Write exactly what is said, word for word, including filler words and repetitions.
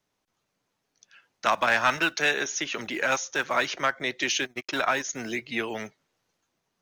Dabei handelte es sich um die erste weichmagnetische Nickel-Eisen-Legierung.